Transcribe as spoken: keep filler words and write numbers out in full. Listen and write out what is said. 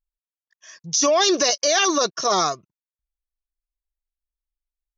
Join the Ella Club.